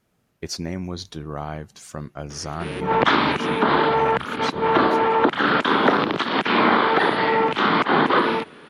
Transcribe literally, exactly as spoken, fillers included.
Its name was derived from Azania, an ancient Greek name for South Africa.